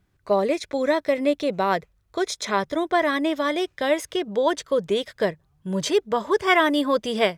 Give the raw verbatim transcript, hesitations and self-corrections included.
College पूरा करने के बाद कुछ छात्रों पर आने वाले कर्ज के बोझ को देखकर मुझे बहुत हैरानी होती है।